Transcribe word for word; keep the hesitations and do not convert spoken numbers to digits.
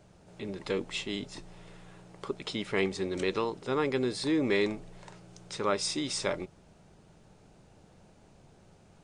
in the dope sheet, put the keyframes in the middle, then I'm going to zoom in till I see seven.